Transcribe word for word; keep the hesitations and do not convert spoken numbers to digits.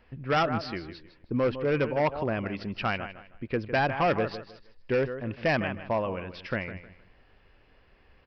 Drought ensues, the most dreaded of all calamities in China, because bad harvests, dearth, and famine follow in its train.